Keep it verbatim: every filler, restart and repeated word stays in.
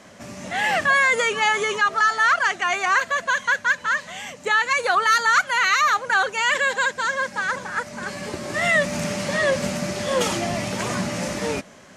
Gì nghèo gì Ngọc la lết rồi kỳ vậy. Chơi cái vụ la lết nữa hả? Không được nha.